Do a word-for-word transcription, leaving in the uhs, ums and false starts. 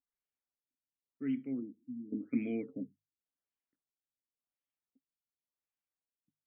Three boys and some water.